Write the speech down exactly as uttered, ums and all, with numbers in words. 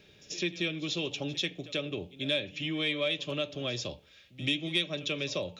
스트리트연구소 정책국장도 이날 브이오에이와의 전화통화에서 미국의 관점에서